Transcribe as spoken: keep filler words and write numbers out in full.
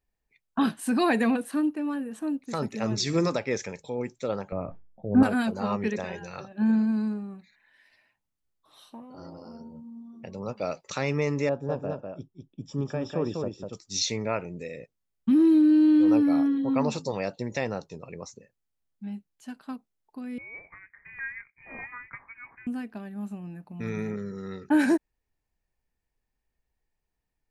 あ、すごい。でもさんてまで、さんてさんてん、あの、先まで。自分のだけですかね。こう言ったらなんか、こうなるうんうん、こかな、みう来るかたいな。なって。うん。はうん。いやでもなんか、対面でやってなんか、い、い一、二回勝利したってちょっと自信があるんで、あ。うでもなんか、他の人ーん。ともやってみたいなっていうのはありますね。めっちゃかっこいい。存在感ありますもんね、う駒の。ーん。